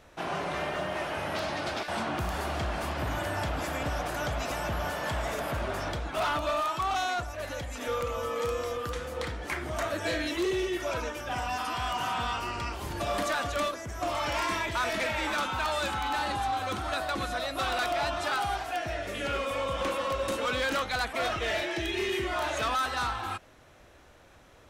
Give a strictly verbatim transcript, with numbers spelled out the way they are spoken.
¡Vamos, selección! ¡Este vinimos a estar! Muchachos, Argentina octavo de final, es una locura, estamos saliendo de la cancha. Se volvió loca la gente. Zavala.